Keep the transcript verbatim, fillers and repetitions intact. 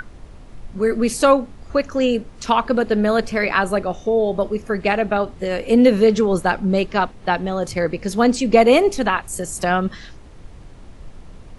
we're, we so quickly talk about the military as like a whole, but we forget about the individuals that make up that military, because once you get into that system,